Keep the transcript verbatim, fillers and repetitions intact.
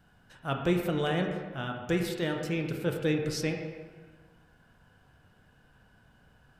Uh, beef and lamb, uh, beef's down ten to fifteen percent.